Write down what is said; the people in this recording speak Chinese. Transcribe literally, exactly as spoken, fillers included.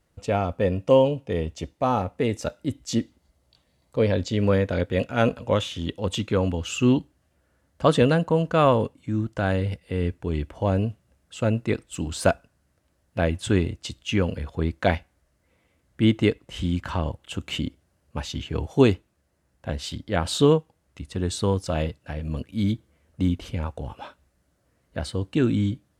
食便当第一百八十一集，各位兄弟姊妹，大家平安，我是欧志强牧师。头前咱讲到犹大的背叛，选择自杀来做一种的悔改。彼得提口出去，嘛是后悔，但是耶稣伫这个所在来问伊：你听我嘛？耶稣叫伊